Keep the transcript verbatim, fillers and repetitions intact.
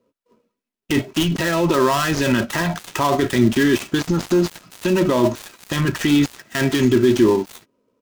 It detailed a rise in attacks targeting Jewish businesses, synagogues, cemeteries, and individuals.